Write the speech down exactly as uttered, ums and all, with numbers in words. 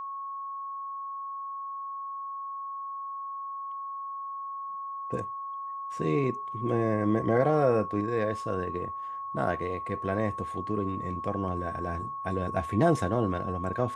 Te- Sí, me, me- me agrada tu idea esa de que, nada, que, que planees tu futuro en, en torno a la, a la, a la- la finanza, ¿no? Al mer- A los mercados